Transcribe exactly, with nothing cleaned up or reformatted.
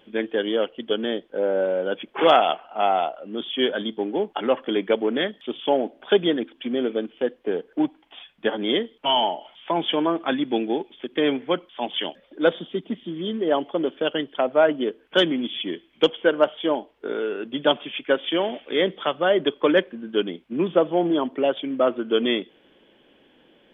d'Intérieur qui donnait euh, la victoire à M. Ali Bongo, alors que les Gabonais se sont très bien exprimés le vingt-sept août dernier en sanctionnant Ali Bongo. C'était un vote sanction. La société civile est en train de faire un travail très minutieux d'observation, euh, d'identification et un travail de collecte de données. Nous avons mis en place une base de données